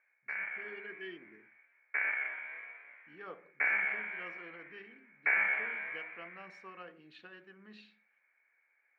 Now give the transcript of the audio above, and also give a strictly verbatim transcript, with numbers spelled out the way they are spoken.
Bizim köy öyle değildi. Yok, bizim köy biraz öyle değil. Bizim köy depremden sonra inşa edilmiş.